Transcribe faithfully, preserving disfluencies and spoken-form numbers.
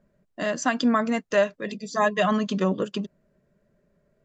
Ee, sanki magnet de böyle güzel bir anı gibi olur gibi.